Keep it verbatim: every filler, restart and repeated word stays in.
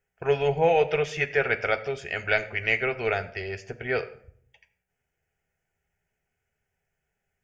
Produjo otros siete retratos en blanco y negro durante este periodo.